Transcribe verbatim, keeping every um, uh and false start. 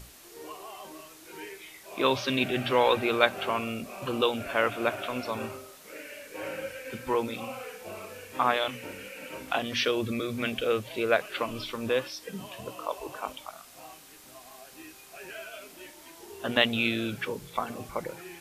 You also need to draw the electron, the lone pair of electrons on the bromine ion, and show the movement of the electrons from this into the copper cation. And then you draw the final product.